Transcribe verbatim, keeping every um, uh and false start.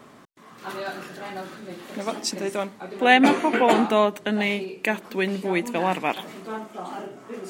Na fo, ti'n dweud o'n. Ble mae pobl yn dod yn ei gadwyn fwyd fel arfer?